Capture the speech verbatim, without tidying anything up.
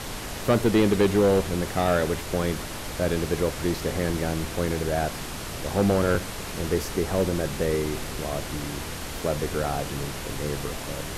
fronted the individual in the car, at which point that individual produced a handgun, pointed it at the homeowner, and basically held him at bay while he fled the garage in the neighborhood.